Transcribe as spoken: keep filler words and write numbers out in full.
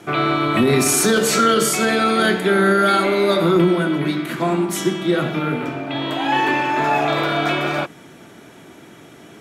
Any citrus and liquor, I love it when we come together.